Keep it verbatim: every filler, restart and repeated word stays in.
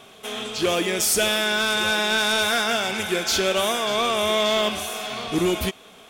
جای سنگ چرام رو